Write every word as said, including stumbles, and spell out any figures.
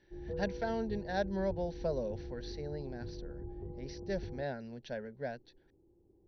had found an admirable fellow for sailing master, a stiff man, which I regret,